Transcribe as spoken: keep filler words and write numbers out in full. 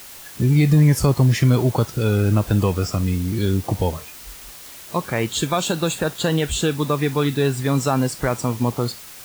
Jedynie co, to musimy układ napędowy sami kupować. Okej, okay. Czy wasze doświadczenie przy budowie bolidu jest związane z pracą w, motor...